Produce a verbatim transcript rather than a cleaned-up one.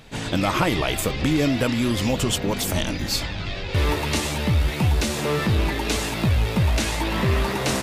and the highlight for B M W's motorsports fans.